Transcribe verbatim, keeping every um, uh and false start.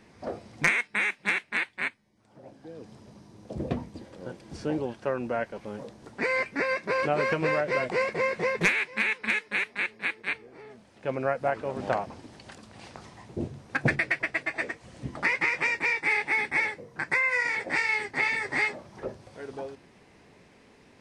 That single turned back, I think. Now they're coming right back. Coming right back over top. Right above it.